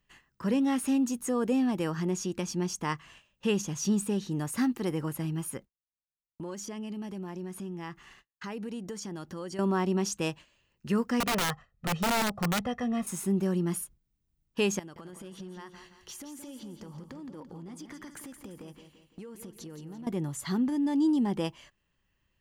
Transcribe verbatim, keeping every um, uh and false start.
これが先日お電話でお話しいたしました弊社新製品のサンプルでございます。申し上げるまでもありませんが、ハイブリッド車の登場もありまして、業界では部品の小型化が進んでおります。弊社のこの製品は既存製品とほとんど同じ価格設定で、容積を今までのさんぶんのににまで